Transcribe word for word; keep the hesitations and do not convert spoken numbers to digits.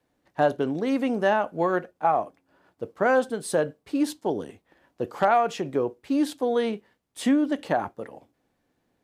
has been leaving that word out. The president said peacefully. The crowd should go peacefully to the Capitol.